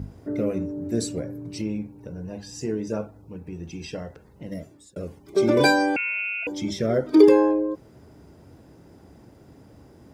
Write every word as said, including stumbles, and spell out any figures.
going this way. G, then the next series up would be the G sharp and A. So G, G sharp,